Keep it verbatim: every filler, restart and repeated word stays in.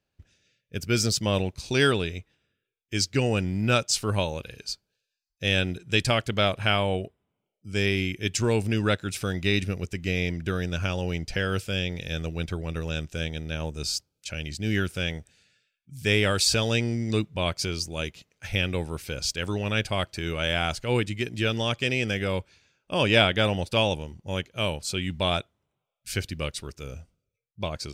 its business model clearly is going nuts for holidays. And they talked about how they it drove new records for engagement with the game during the Halloween Terror thing and the Winter Wonderland thing, and now this Chinese New Year thing. They are selling loot boxes like hand over fist. Everyone I talk to, I ask, oh, did you get, did you unlock any? And they go, oh yeah, I got almost all of them. I'm like, oh, so you bought fifty bucks worth of boxes.